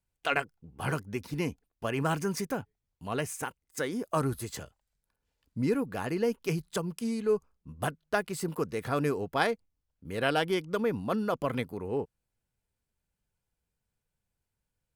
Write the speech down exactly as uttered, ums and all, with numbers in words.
तडक भडक देखिने परिमार्जनसित मलाई साँच्चै अरुचि छ। मेरो गाडीलाई केही चम्किलो, भद्दा किसिमको देखाउने उपाय मेरा लागि एकदमै मन नपर्ने कुरो हो।